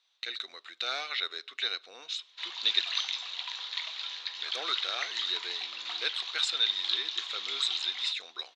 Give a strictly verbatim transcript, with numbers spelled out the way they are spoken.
Quelques mois plus tard, j'avais toutes les réponses, toutes négatives. Mais dans le tas, il y avait une lettre personnalisée des fameuses éditions blancs.